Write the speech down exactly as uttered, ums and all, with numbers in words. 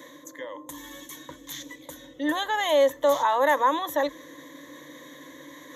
Let's go. Luego de esto, ahora vamos al